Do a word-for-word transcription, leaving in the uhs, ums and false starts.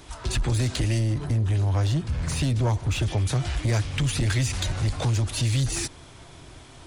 Supposé qu'elle ait une blénorragie, s'il doit accoucher comme ça, il y a tous ces risques, les conjonctivites.